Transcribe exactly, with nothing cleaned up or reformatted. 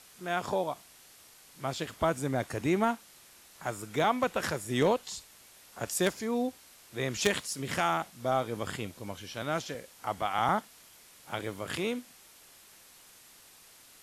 מאחורה. מה שאכפת זה מהקדימה, אז גם בתחזיות הצפי הוא להמשך צמיחה ברווחים. כלומר ששנה הבאה הרווחים